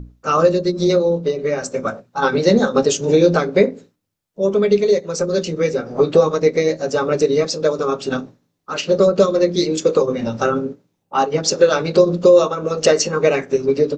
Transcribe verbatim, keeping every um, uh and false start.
তাহলে যদি গিয়ে ও বের হয়ে আসতে পারে। আর আমি জানি আমাদের শরীরও থাকবে, অটোমেটিক্যালি এক মাসের মধ্যে ঠিক হয়ে যাবে। হয়তো আমাদেরকে যে আমরা যে রিহ্যাব সেন্টার কথা ভাবছিলাম, আর সেটা তো হয়তো আমাদেরকে ইউজ করতে হবে না, কারণ আর রিহ্যাব সেন্টার আমি তো তো আমার মন চাইছে না ওকে রাখতে, যদিও তো